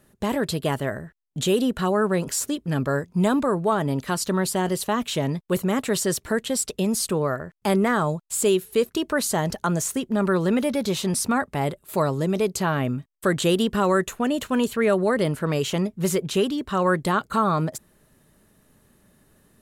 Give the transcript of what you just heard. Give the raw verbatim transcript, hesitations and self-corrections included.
better together. J D Power ranks Sleep Number number one in customer satisfaction with mattresses purchased in-store. And now, save fifty percent on the Sleep Number Limited Edition Smart Bed for a limited time. For J D Power twenty twenty-three award information, visit j d power dot com.